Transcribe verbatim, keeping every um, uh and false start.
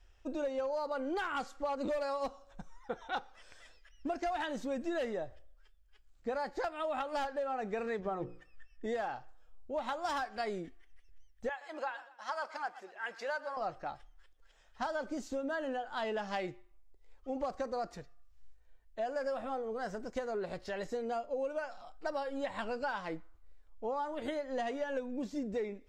dilaya waaba nacas baad gole marka waxaan isweydiinayaa garaajamca waxa la hadhay baan garanay baanu ya waxa la hadhay imka hadalkan aan jiraad baan u arkaa hadalkii Soomaaliland ay lahayd un baad ka daba tir ee leedahay waxaan ogaanaysaa dadkeeda la xijaalaysanaa oo waliba dhaba iyo xaqiiqo ahayd oo aan wixii la hayaan lagu sii dayn